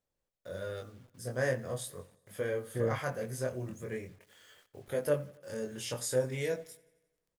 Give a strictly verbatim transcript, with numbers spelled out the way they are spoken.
آم، زمان اصلا في في اوكي. احد اجزاء وولفرين، وكتب آه، للشخصية ديت